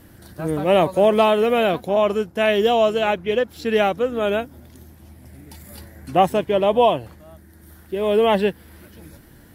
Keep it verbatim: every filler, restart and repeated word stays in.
Mana qorlarni mana qorni tayida hozir olib kelib pishiryapmiz mana. Dastlabkilar bor. Keyin o'zi mana shu